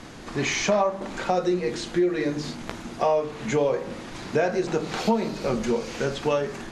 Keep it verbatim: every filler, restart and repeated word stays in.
the sharp, cutting experience of joy. That is the point of joy. That's why